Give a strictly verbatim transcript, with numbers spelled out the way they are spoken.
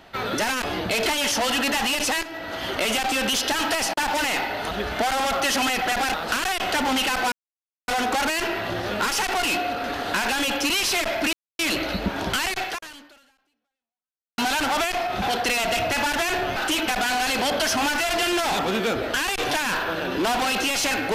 যারা এটাই সহযোগিতা দিয়েছেন এই জাতীয় দৃষ্টান্ত স্থাপনে পরবর্তী সময়ে পেপার আরো একটা ভূমিকা পালন করবেন। আশা করি আগামী তিরিশে এপ্রিল আরেকটা আন্তর্জাতিক সম্মেলন হবে, পত্রিকায় দেখতে পারবেন। ঠিক বাঙালি বৌদ্ধ সমাজের জন্য আরেকটা নব ইতিহাসের